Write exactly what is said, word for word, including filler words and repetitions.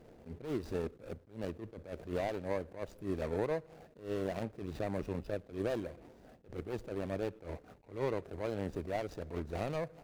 imprese, prima di tutto per creare nuovi posti di lavoro e anche diciamo su un certo livello. E per questo abbiamo detto coloro che vogliono insediarsi a Bolzano